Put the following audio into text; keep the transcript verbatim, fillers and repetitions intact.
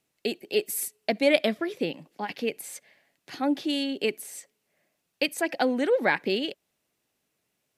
it, it's a bit of everything. Like it's punky, it's it's like a little rappy.